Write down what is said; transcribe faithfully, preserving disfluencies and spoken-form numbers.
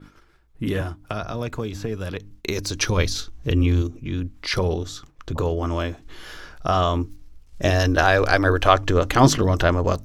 Yeah, I, I like how you say that. It, it's a choice, and you you chose to go one way. Um, and I, I remember talking to a counselor one time about